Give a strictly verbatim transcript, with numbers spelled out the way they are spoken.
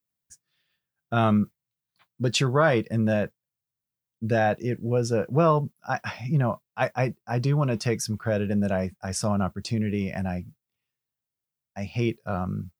Um, but you're right in that, that it was a, well, I, you know, I, I, I do want to take some credit in that I, I saw an opportunity, and I, I hate, um,